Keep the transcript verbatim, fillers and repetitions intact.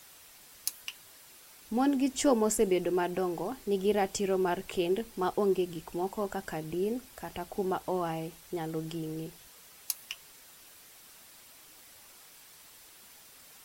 Mon gi chwo mosebedo madongo nigi ratiro mar kend ma onge gik moko kaka din kata kuma oaye nyalo geng'e.